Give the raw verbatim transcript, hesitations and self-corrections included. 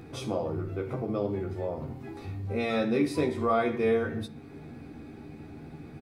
smaller, they're a couple millimeters long. And these things ride there. And